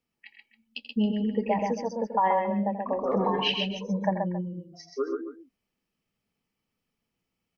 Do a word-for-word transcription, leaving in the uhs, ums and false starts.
Maybe the gases of the fire that caused the Martians inconvenience.